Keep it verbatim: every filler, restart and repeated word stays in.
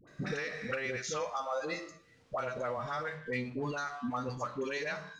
regresó a Madrid para trabajar en una manufacturera